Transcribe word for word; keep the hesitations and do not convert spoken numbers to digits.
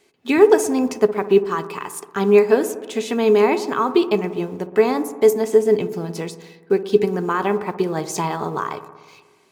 You're listening to the Preppy Podcast. I'm your host, Patricia May Marish, and I'll be interviewing the brands, businesses, and influencers who are keeping the modern preppy lifestyle alive.